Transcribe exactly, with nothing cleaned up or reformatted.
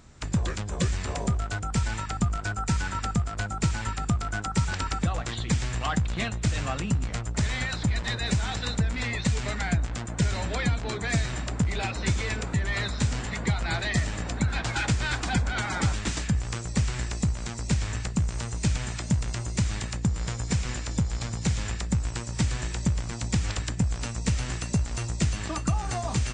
Galaxy, Clark Kent en la línea. Crees que te deshaces de mí, Superman, pero voy a volver y la siguiente vez ganaré.